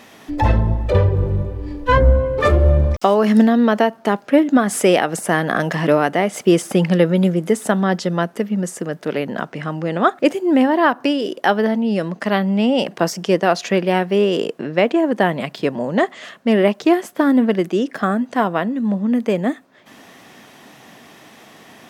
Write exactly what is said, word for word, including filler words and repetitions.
ඔව් එහෙමනම් අදත් අප්‍රේල් මාසයේ අවසාන අඟහරුවාදා එස් බී එස් සිංහල විනිවිද සමාජ මත විමසුම තුළින් අපි හම්බ වෙනවා. ඉතින් මෙවර අපි අවධානය යොමු කරන්නේ පසුගියද ඕස්ට්‍රේලියාවේ වැඩි අවධානයක් යොමු වුණ මේ රැකියා ස්ථානවලදී කාන්තාවන් මුහුණ දෙන